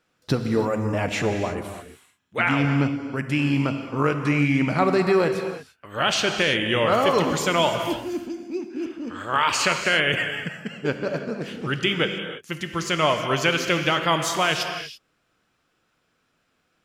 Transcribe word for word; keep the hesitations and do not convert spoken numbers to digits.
of your unnatural life. Wow. Redeem, redeem, redeem. How do they do it? Rachete your oh. fifty percent off. Rachete. Redeem it. fifty percent off. rosettastone dot com slash